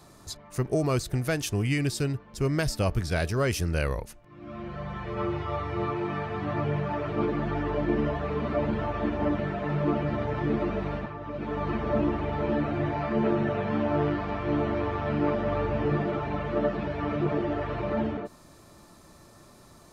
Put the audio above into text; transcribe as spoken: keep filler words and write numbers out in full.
from almost conventional unison to a messed up exaggeration thereof.